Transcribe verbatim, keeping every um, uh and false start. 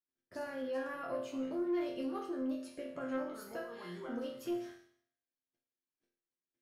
Я очень умная, и можно мне теперь, пожалуйста, выйти?